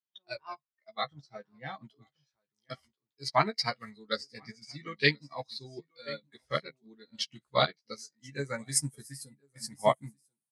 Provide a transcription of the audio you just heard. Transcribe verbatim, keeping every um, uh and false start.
Äh, äh, Erwartungshaltung, ja. Und, und äh, es war eine Zeit lang so, dass äh, dieses Silo-Denken auch so äh, gefördert wurde, ein Stück weit, dass jeder sein Wissen für sich so ein bisschen horten